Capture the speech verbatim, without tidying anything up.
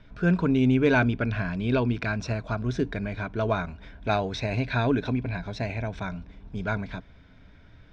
เพื่อนคนนี้นี้เวลามีปัญหานี้เรามีการแชร์ความรู้สึกกันไหมครับระหว่างเราแชร์ให้เขาหรือเขามีปัญหาเขาแชร์ให้เราฟังมีบ้างไหมครับ